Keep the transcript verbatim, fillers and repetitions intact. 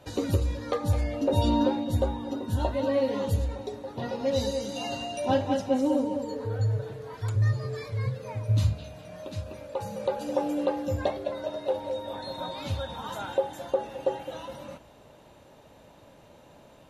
और कुछ कहूँ